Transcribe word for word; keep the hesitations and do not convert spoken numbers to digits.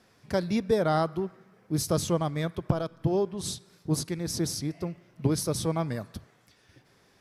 fica liberado o estacionamento para todos os que necessitam do estacionamento.